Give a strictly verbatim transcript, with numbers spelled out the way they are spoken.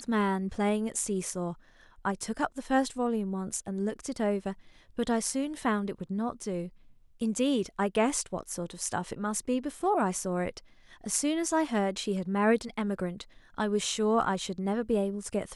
man playing at seesaw. I took up the first volume once and looked it over, but I soon found it would not do. Indeed, I guessed what sort of stuff it must be before I saw it. As soon as I heard she had married an emigrant, I was sure I should never be able to get